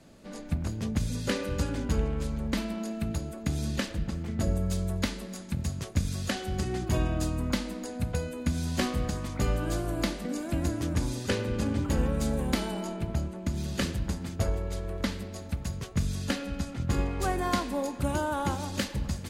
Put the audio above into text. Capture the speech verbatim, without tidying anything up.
When I woke up,